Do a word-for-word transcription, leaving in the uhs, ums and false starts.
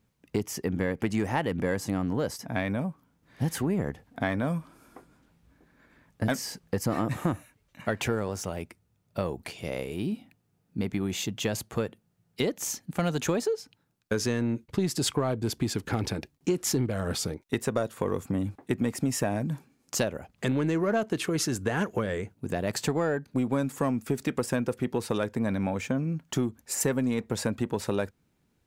It's embarrassing. But you had embarrassing on the list. I know. That's weird. I know. That's, I'm... it's, uh, huh. Arturo was like, okay, maybe we should just put it's in front of the choices? As in, please describe this piece of content. It's embarrassing. It's a bad photo of me. It makes me sad. et cetera. And when they wrote out the choices that way, with that extra word, we went from fifty percent of people selecting an emotion to seventy-eight percent people select